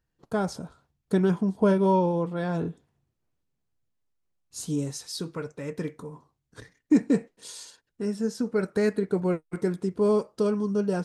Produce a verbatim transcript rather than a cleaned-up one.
casa, que no es un juego real. Sí, ese es súper tétrico. Ese es súper tétrico porque el tipo, todo el mundo le